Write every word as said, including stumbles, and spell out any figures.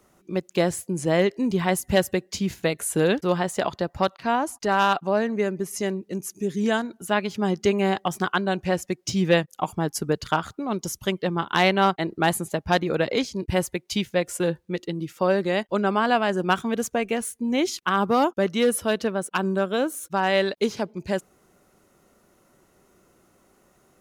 mit Gästen selten. Die heißt Perspektivwechsel. So heißt ja auch der Podcast. Da wollen wir ein bisschen inspirieren, sage ich mal, Dinge aus einer anderen Perspektive auch mal zu betrachten. Und das bringt immer einer, meistens der Paddy oder ich, einen Perspektivwechsel mit in die Folge. Und normalerweise machen wir das bei Gästen nicht. Aber bei dir ist heute was anderes, weil ich habe einen Perspektivwechsel